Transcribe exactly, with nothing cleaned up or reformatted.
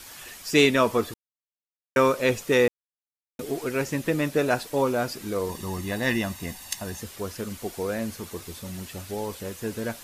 Sí, no, por supuesto. Pero este, recientemente Las Olas lo, lo volví a leer, y aunque a veces puede ser un poco denso porque son muchas voces, etcétera,